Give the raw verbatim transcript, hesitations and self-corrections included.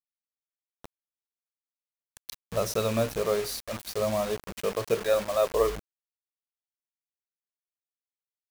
لا سلامات يا ريس، ألف سلام عليكم، إن شاء الله ترجع الملاعب قريب.